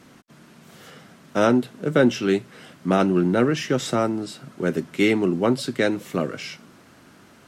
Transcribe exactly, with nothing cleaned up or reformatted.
And, eventually, man will nourish your sons where the game will once again flourish.